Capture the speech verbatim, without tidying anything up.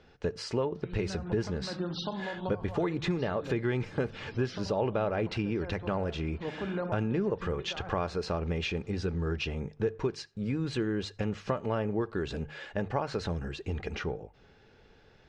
that slow the pace of business. But before you tune out figuring this is all about I T or technology, a new approach to process automation is emerging that puts users and frontline workers and, and process owners in control.